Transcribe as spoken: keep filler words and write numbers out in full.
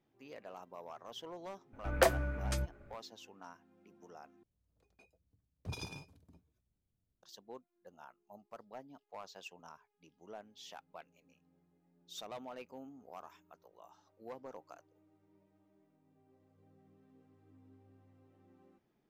Ini adalah bahwa Rasulullah melakukan banyak puasa sunnah di bulan tersebut dengan memperbanyak puasa sunnah di bulan Sya'ban ini. Assalamualaikum warahmatullahi wabarakatuh.